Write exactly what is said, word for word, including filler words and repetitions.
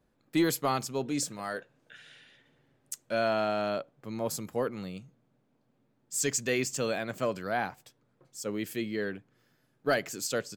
Be responsible, be smart. Uh, but most importantly, six days till the N F L draft. So we figured, right, because it starts